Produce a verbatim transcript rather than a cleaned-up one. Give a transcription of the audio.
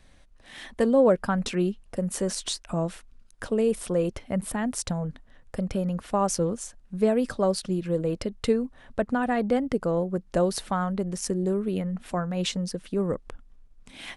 The lower country consists of clay slate and sandstone, containing fossils very closely related to, but not identical with those found in the Silurian formations of Europe.